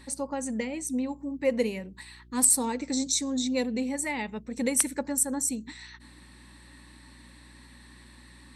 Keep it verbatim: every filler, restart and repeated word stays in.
gastou quase dez mil com um pedreiro. A sorte é que a gente tinha um dinheiro de reserva, porque daí você fica pensando assim,